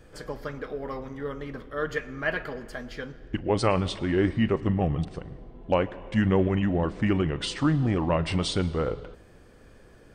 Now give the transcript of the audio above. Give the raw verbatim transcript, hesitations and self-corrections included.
thing to order when you're in need of urgent medical attention. It was honestly a heat-of-the-moment thing. Like, do you know when you are feeling extremely erogenous in bed?